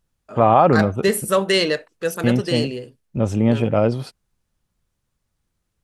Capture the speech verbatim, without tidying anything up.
Claro, A nas, decisão dele, o sim, pensamento sim. dele. Nas linhas gerais, você